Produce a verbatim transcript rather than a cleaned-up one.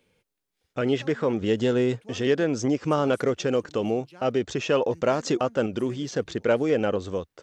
Aniž bychom věděli, že jeden z nich má nakročeno k tomu, aby přišel o práci a ten druhý se připravuje na rozvod.